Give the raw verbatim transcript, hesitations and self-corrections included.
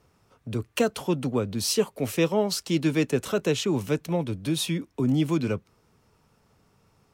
de quatre doigts de circonférence qui devaient être attachés aux vêtements de dessus au niveau de la